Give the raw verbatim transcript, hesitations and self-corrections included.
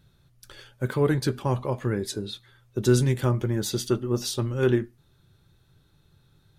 According to park operators, the Disney company assisted with some early